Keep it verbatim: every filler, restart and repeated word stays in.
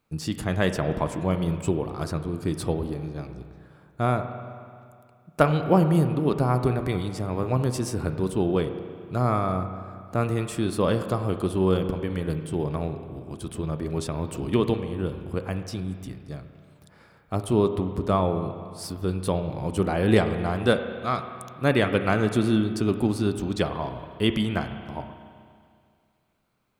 冷气开太强，我跑去外面坐啦，想说可以抽烟这样子。那当外面如果大家对那边有印象的话，外面其实很多座位。那当天去的时候，哎，刚好有个座位旁边没人坐，然后我我就坐那边，我想要左右都没人，会安静一点这样。啊，坐读不到十分钟，然后就来了两个男的。那那两个男的就是这个故事的主角哈 ，A、B 男哈。